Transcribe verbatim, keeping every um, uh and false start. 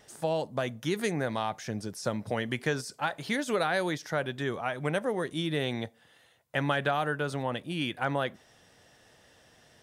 fault by giving them options at some point, because I, here's what I always try to do. I, whenever we're eating and my daughter doesn't want to eat, I'm like,